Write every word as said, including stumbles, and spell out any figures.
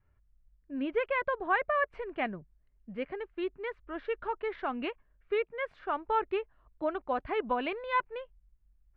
নিজেকে এত ভয় পাওয়াচ্ছেন কেন, যেখানে ফিটনেস প্রশিক্ষকের সঙ্গে ফিটনেস সম্পর্কে কোনও কথাই বলেননি আপনি?